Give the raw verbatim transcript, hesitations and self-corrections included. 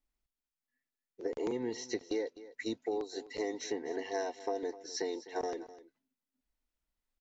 The aim is to get people's attention and have fun at the same time.